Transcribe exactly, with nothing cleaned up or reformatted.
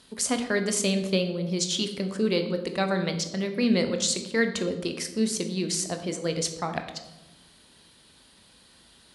Brooks had heard the same thing when his chief concluded with the government an agreement which secured to it the exclusive use of his latest product.